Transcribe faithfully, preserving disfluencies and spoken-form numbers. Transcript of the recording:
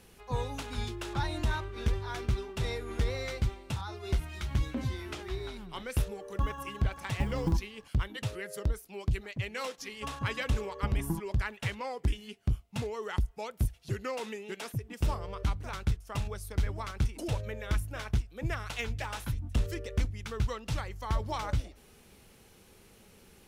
Oh, the pineapple and blueberry always give me cherry. I'm a smoke with my team that I L O G, and the grades when me smoke give me N O G. And you know I'm a slogan M O P. More rough buds, you know me. You know see the farmer I planted from west where me want it. Cope me nah snart it, me nah endorse it. Forget the weed me run, drive or walk it.